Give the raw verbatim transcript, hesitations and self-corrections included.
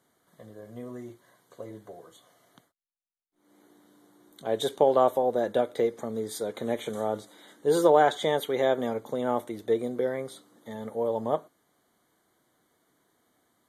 into their newly plated bores. I just pulled off all that duct tape from these uh, connection rods. This is the last chance we have now to clean off these big end bearings and oil them up.